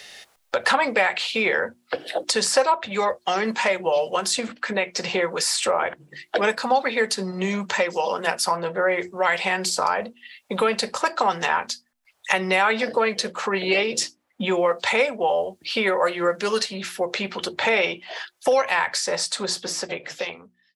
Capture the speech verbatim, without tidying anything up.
But coming back here, to set up your own paywall, once you've connected here with Stripe, you want to come over here to New Paywall, and that's on the very right-hand side. You're going to click on that, and now you're going to create your paywall here, or your ability for people to pay for access to a specific thing.